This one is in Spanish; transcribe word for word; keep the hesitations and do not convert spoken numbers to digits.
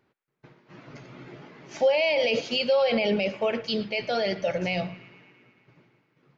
Fue elegido en el mejor quinteto del torneo.